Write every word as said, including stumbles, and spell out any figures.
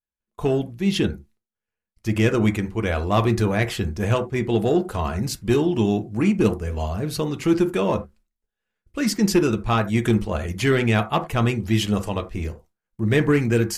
called Vision. Together we can put our love into action to help people of all kinds build or rebuild their lives on the truth of God. Please consider the part you can play during our upcoming Vision-a-thon appeal, remembering that it's